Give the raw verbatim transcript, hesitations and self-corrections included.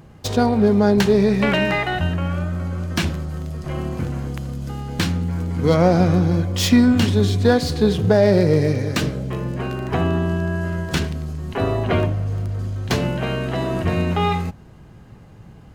Stormy Monday, but Tuesday's just as bad.